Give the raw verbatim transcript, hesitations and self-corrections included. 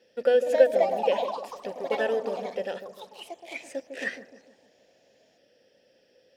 向かう姿を見て、ずっとここだろうと思ってた。そっか。